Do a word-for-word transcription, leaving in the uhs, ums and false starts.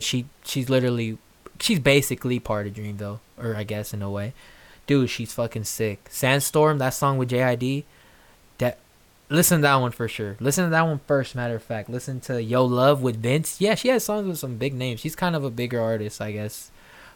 she she's literally she's basically part of Dreamville, or I guess in a way. Dude, she's fucking sick. Sandstorm, that song with J I D, that listen to that one for sure. Listen to that one first, matter of fact. Listen to Yo Love with Vince. Yeah, she has songs with some big names. She's kind of a bigger artist, I guess.